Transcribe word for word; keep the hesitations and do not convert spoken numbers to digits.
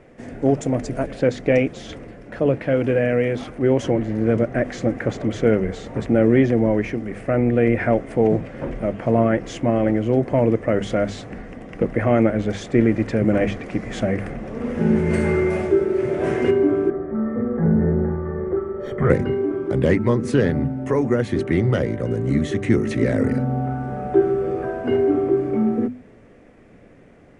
Automatic access gates, colour-coded areas. We also want to deliver excellent customer service. There's no reason why we shouldn't be friendly, helpful, uh, polite, smiling as all part of the process, but behind that is a steely determination to keep you safe. Spring, and eight months in, progress is being made on the new security area.